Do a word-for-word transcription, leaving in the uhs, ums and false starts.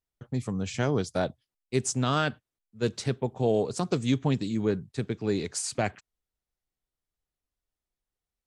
me from the show is that it's not the typical, it's not the viewpoint that you would typically expect